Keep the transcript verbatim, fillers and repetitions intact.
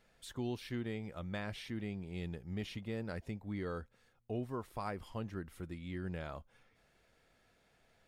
school shooting, a mass shooting in Michigan. I think we are over five hundred for the year now.